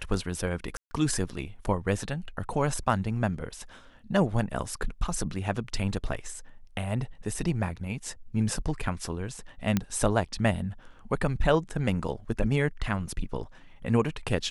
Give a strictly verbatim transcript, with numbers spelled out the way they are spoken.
was reserved exclusively for resident or corresponding members. No one else could possibly have obtained a place, and the city magnates, municipal councillors, and select men were compelled to mingle with the mere townspeople in order to catch